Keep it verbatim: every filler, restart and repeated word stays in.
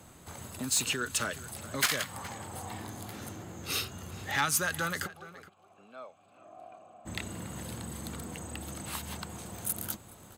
and secure it tight. Okay. Has that done it? No.